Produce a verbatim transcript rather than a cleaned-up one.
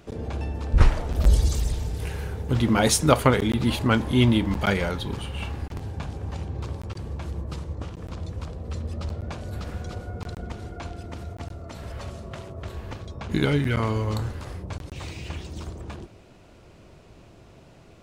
Und die meisten davon erledigt man eh nebenbei, also. Ja, ja.